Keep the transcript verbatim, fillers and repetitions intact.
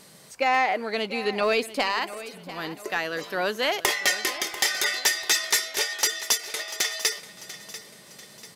Sky, and we're going to do the noise test when Skylar throws it.